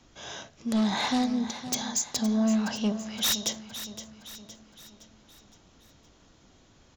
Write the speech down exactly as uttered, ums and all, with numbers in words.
The hand just where he wished.